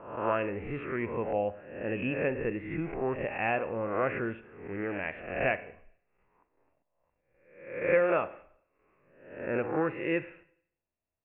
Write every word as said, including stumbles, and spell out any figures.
line in the history of football, and a defense that is too poor to add on rushers when you're max protected. Fair enough. And of course, if